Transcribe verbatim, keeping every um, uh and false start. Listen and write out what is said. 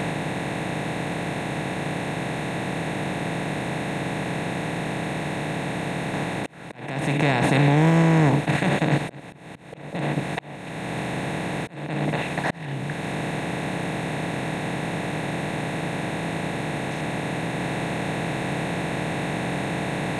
Acá sí que hacemos...